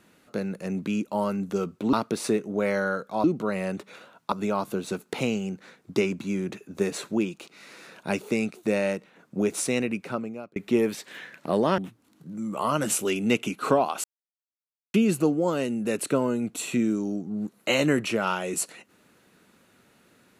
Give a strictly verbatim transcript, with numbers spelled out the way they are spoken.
and, and be on the blue opposite where Blue Brand, uh, the authors of Pain, debuted this week. I think that with Sanity coming up, it gives a lot, honestly, Nikki Cross. She's the one that's going to energize